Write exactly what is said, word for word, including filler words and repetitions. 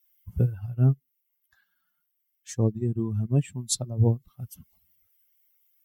حرم شادی رو همشون صلوات ختم.